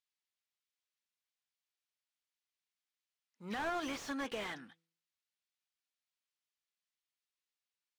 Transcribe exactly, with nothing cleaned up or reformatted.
Now listen again.